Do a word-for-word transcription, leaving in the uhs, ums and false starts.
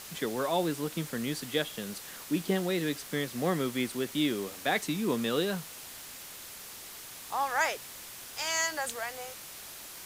We're always looking for new suggestions. We can't wait to experience more movies with you. Back to you, Amelia. All right. And as we're ending,